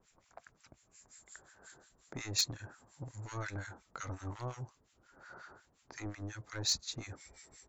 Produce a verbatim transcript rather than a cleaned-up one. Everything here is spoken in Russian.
Песня Валя карнавал, ты меня прости.